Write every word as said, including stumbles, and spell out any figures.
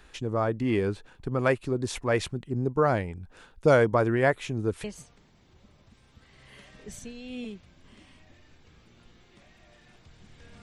of ideas to molecular displacement in the brain, though by the reaction of the yes. See